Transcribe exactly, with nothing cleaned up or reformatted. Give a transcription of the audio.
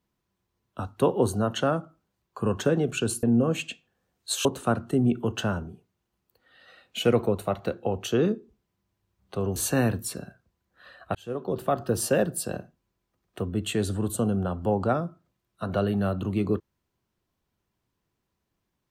A to oznacza kroczenie przez codzienność z otwartymi oczami. Szeroko otwarte oczy to serce, a szeroko otwarte serce to bycie zwróconym na Boga, a dalej na drugiego.